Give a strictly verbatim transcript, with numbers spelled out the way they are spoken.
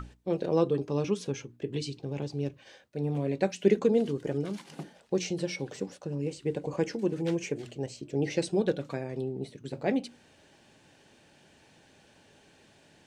Вот, ладонь положу свою, чтобы приблизительно размер понимали. Так что рекомендую, прям нам очень зашел. Ксюха сказала, я себе такой хочу, буду в нем учебники носить. У них сейчас мода такая, они не с рюкзаками.